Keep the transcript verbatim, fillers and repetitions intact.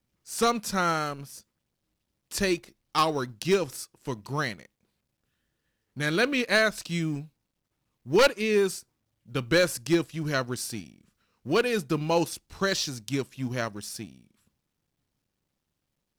sometimes take our gifts for granted. Now, let me ask you, what is the best gift you have received? What is the most precious gift you have received?